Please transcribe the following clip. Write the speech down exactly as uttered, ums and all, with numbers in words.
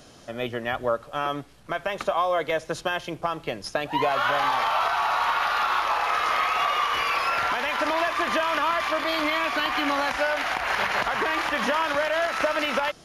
a major network. Um, my thanks to all our guests, the Smashing Pumpkins. Thank you guys very much. My thanks to Melissa Joan Hart for being here. Thank you, Melissa. Our thanks to John Ritter, seventies